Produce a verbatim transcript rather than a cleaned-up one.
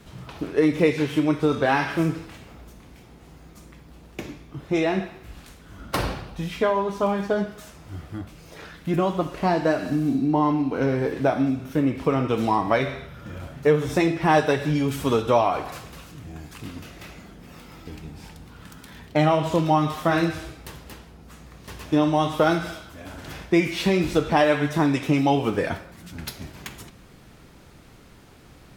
In case if she went to the bathroom. Hey, Ann, did you hear all the stuff I said? Mm-hmm. You know the pad that mom, uh, that Finney put under mom, right? Yeah. It was the same pad that he used for the dog. Yeah. And also mom's friends. You know mom's friends? Yeah. They changed the pad every time they came over there.